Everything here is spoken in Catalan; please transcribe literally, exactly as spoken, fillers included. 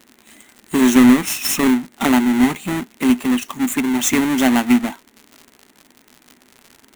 Els honors són a la memòria el que les confirmacions a la vida.